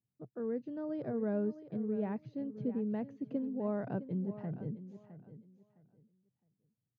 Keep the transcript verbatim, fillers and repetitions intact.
originally arose in reaction to the Mexican War of Independence.